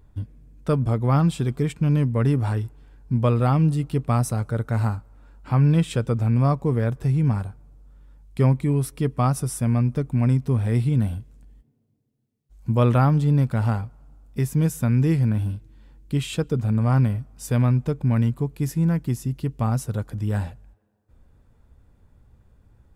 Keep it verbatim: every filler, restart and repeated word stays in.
तब भगवान श्री कृष्ण ने बड़े भाई बलराम जी के पास आकर कहा, हमने शतधन्वा को व्यर्थ ही मारा, क्योंकि उसके पास स्यमंतक मणि तो है ही नहीं। बलराम जी ने कहा, इसमें संदेह नहीं कि शतधन्वा ने स्यमंतक मणि को किसी न किसी के पास रख दिया है।